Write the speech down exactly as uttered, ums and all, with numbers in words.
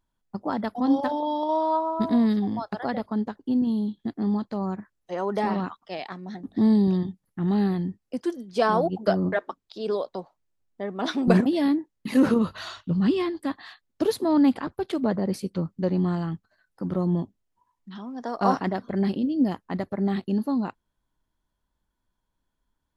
Aku ada kontak. Oh, Mm-mm, motor aku ada. ada kontak ini, mm-mm, motor Ya udah, sewa. oke aman. Mm, aman. Itu Kalau jauh gitu. nggak berapa kilo tuh dari Malang Baru? Lumayan. Lumayan, Kak. Terus mau naik apa coba dari situ, dari Malang ke Bromo? Nah, nggak tahu. Eh, Oh, ada pernah ini nggak? Ada pernah info nggak?